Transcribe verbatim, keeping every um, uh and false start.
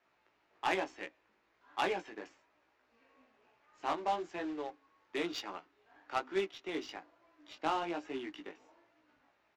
綾瀬、綾瀬です。さんばん線の電車は各駅停車、北綾瀬行きです。